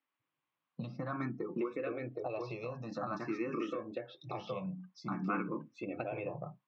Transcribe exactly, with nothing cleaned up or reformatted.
ligeramente opuesto ligeramente a las ideas de Jean-Jacques Rousseau, a quien, sin embargo, sin embargo